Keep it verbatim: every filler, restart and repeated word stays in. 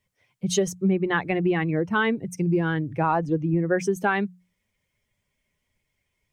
It's just maybe not going to be on your time. It's going to be on God's or the universe's time.